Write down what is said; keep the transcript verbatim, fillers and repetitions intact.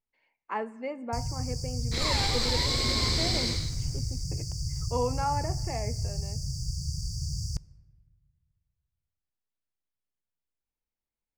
Às vezes bate um arrependimento, poderia ter sido diferente. Ou na hora certa, né?